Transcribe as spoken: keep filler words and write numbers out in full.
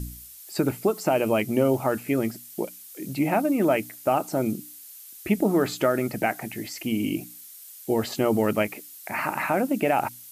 So the flip side of like no hard feelings, what, do you have any like thoughts on people who are starting to backcountry ski or snowboard? Like how, how do they get out?